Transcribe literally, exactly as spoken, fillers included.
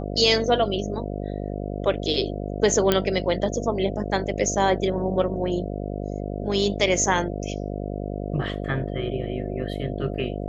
pienso lo mismo, porque pues según lo que me cuentas, tu familia es bastante pesada y tiene un humor muy, muy interesante. Bastante, diría yo. Yo siento que